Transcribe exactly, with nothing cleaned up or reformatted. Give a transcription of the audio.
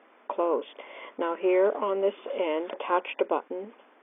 closed. Now here on this end, attached a button